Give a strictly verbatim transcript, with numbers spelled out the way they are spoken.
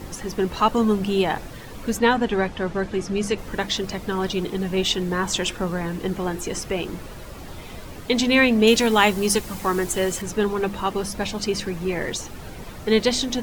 has been Pablo Munguia, who's now the director of Berklee's Music Production Technology and Innovation Master's Program in Valencia, Spain. Engineering major live music performances has been one of Pablo's specialties for years. In addition to